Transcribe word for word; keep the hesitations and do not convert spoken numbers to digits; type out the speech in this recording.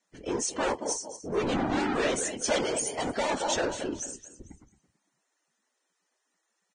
in sports, winning numerous tennis and golf trophies.